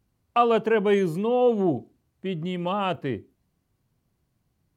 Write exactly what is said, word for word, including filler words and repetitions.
Але треба їх знову піднімати.